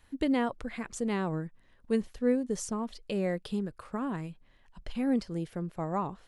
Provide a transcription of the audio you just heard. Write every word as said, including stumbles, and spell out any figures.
Been out perhaps an hour, when through the soft air came a cry, apparently from far off.